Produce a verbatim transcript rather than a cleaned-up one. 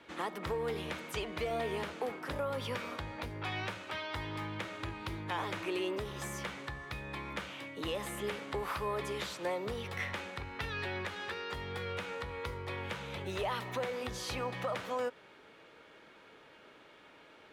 От боли тебя я укрою. Оглянись, если уходишь на миг. Я полечу, поплыву.